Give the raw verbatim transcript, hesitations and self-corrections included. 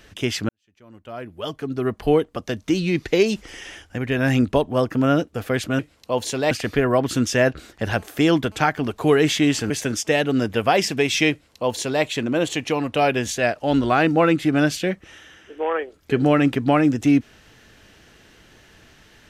In case you Minister John O'Dowd welcomed the report, but the D U P, they were doing anything but welcoming it. The First Minister of Select, Peter Robinson, said it had failed to tackle the core issues and focused instead on the divisive issue of selection. The Minister, John O'Dowd, is uh, on the line. Morning to you, Minister. Good morning. Good morning, good morning. The D U P